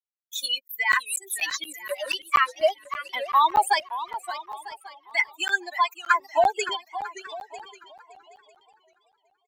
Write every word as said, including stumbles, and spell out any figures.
keep that sensation very active and almost like, almost like, almost like that feeling of like I'm holding it, holding it, holding it.